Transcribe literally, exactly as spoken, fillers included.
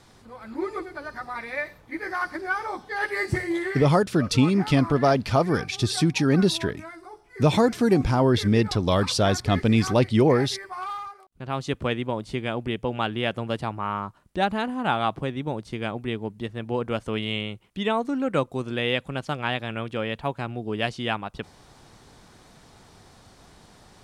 The Hartford team can provide coverage to suit your industry. The Hartford empowers mid to large-size companies like yours. ၂၀၀၈ ဖွဲ့စည်းပုံအခြေခံဥပဒေပုံမှန်၄၃၆မှာပြဋ္ဌာန်းထားတာကဖွဲ့စည်းပုံအခြေခံဥပဒေကိုပြင်ဆင်ဖို့အတွက်ဆိုရင်ပြည်ထောင်စုလွှတ်တော်ကိုယ်စားလှယ်ရဲ့ ၇၅ ရာခိုင်နှုန်းကျော်ရဲ့ထောက်ခံမှုကိုရရှိရမှာဖြစ်